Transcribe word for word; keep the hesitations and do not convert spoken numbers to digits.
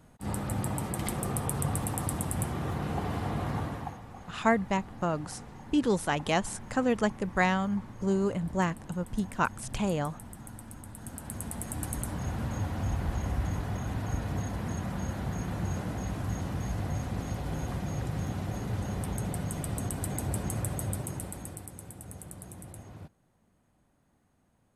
Hardback bugs. Beetles, I guess, colored like the brown, blue, and black of a peacock's tail.